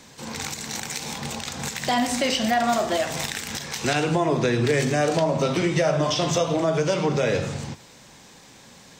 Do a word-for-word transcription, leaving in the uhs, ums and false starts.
Dəniz Fashion, Nərimanovdayıq. Nərimanovdayıq, Rey, Nərimanovda. Dün gəlin, axşam saat ona qədər buradayıq.